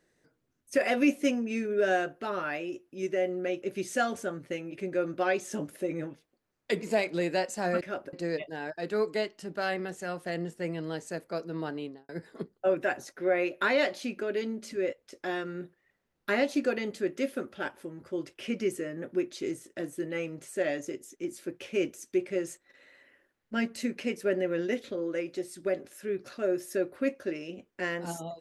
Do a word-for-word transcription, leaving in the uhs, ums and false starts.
So everything you uh, buy, you then make, if you sell something, you can go and buy something. Exactly. That's how I do it now. I don't get to buy myself anything unless I've got the money now. Oh, that's great. I actually got into it. Um, I actually got into a different platform called Kidizen, which is, as the name says, it's it's for kids, because my two kids, when they were little, they just went through clothes so quickly. And oh.